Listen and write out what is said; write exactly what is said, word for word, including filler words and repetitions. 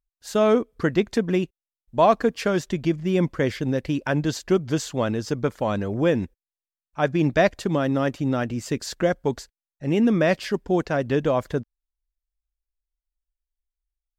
So, predictably, Barker chose to give the impression that he understood this one as a Bafana win. I've been back to my nineteen ninety-six scrapbooks, and in the match report I did after